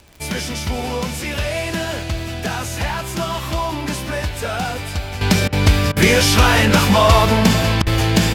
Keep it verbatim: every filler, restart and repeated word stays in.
Zwischen Schwul und Sirene, das Herz noch umgesplittert. Wir schreien nach morgen.